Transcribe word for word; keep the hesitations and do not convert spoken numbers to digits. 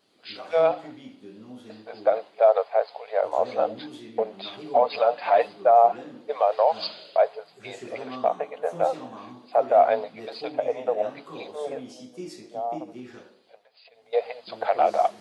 ist ganz klar, das heißt School hier im Ausland. Und Ausland heißt da immer noch, weitestgehend englischsprachige Länder. Es hat da eine gewisse Veränderung gegeben, jetzt ja, ein bisschen mehr hin zu Kanada.